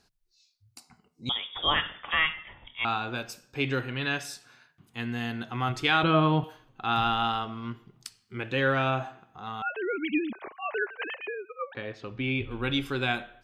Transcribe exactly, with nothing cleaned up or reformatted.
Uh, that's Pedro Jimenez, and then Amontillado, um, Madera. Uh, okay, so be ready for that